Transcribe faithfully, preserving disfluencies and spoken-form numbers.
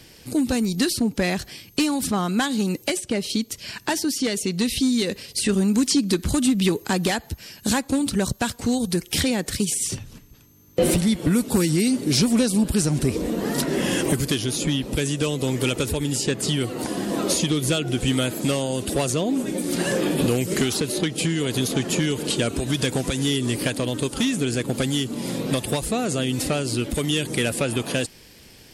compagnie de son père, et enfin Marine Escafit, associée à ses deux filles sur une boutique de produits bio à Gap, racontent leur parcours de créatrice. Philippe Lecoyer, je vous laisse vous présenter. Écoutez, je suis président donc, de la plateforme initiative Sud-Hautes-Alpes depuis maintenant trois ans. Donc cette structure est une structure qui a pour but d'accompagner les créateurs d'entreprises, de les accompagner dans trois phases. Hein. Une phase première qui est la phase de création